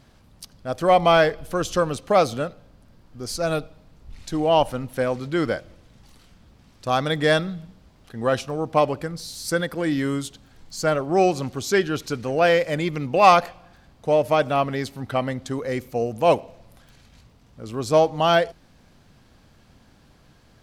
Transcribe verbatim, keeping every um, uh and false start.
Now, throughout my first term as president, the Senate too often failed to do that. Time and again, congressional Republicans cynically used Senate rules and procedures to delay and even block qualified nominees from coming to a full vote. As a result, my